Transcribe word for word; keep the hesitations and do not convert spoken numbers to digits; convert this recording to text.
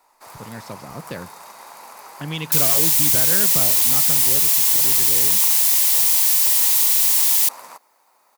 putting ourselves out there. I mean, it could always be better, but knock on wood, this is what it is.